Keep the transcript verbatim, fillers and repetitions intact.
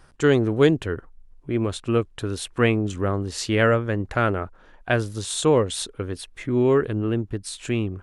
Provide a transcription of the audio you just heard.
During the winter, we must look to the springs round the Sierra Ventana as the source of its pure and limpid stream.